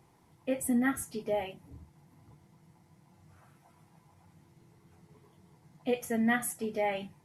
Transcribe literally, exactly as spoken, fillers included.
It's a nasty day. It's a nasty day.